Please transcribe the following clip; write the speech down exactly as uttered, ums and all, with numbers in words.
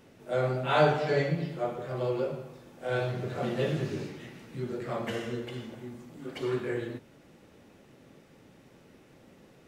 Um, I've changed, I've become older, and you become inevitably, you become, you, you, you, you're very